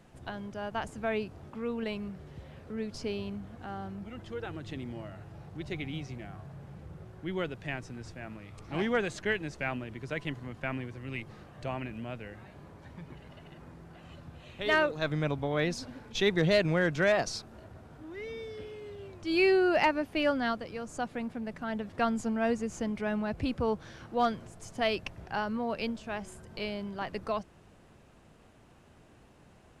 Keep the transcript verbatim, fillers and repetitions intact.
And uh, that's a very grueling routine. Um, we don't tour that much anymore. We take it easy now. We wear the pants in this family. And we wear the skirt in this family because I came from a family with a really dominant mother. Hey, now, little heavy metal boys, shave your head and wear a dress. Do you ever feel now that you're suffering from the kind of Guns N' Roses syndrome where people want to take uh, more interest in like the goth